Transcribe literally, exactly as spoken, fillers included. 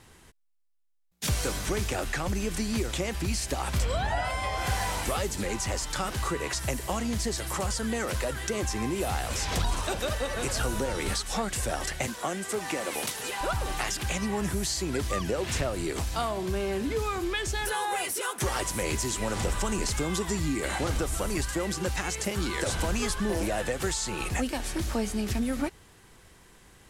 The breakout comedy of the year can't be stopped. Bridesmaids has top critics and audiences across America dancing in the aisles. It's hilarious, heartfelt, and unforgettable. Ask anyone who's seen it and they'll tell you. Oh man, you are missing out. Bridesmaids is one of the funniest films of the year. One of the funniest films in the past ten years. The funniest movie I've ever seen. We got food poisoning from your